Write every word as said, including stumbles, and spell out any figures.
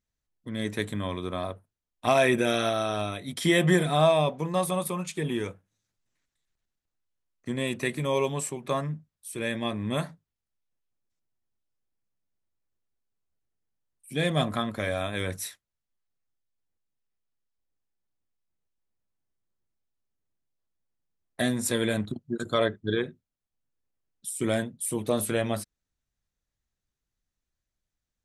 Güney Tekinoğlu'dur abi. Hayda. ikiye bir. Aa, bundan sonra sonuç geliyor. Güney Tekinoğlu mu Sultan Süleyman mı? Süleyman kanka ya, evet. En sevilen Türk dizi karakteri Sülen, Sultan Süleyman.